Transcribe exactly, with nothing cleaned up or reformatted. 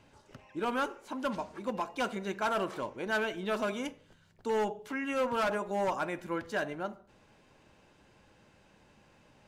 이러면 삼 점 막, 이거 막기가 굉장히 까다롭죠. 왜냐면 이 녀석이 또 풀리움을 하려고 안에 들어올지 아니면